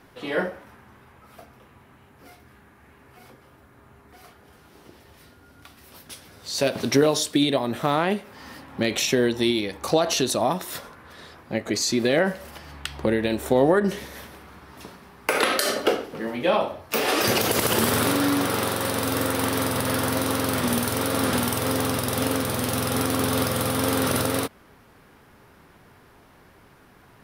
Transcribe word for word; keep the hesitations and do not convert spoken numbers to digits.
Here. Set the drill speed on high. Make sure the clutch is off, like we see there. Put it in forward. Here we go.